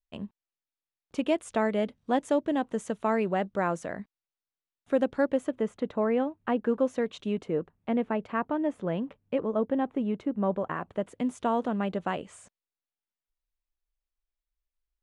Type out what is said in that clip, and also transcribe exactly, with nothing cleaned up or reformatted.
To get started, let's open up the Safari web browser. For the purpose of this tutorial, I Google searched YouTube, and if I tap on this link, it will open up the YouTube mobile app that's installed on my device.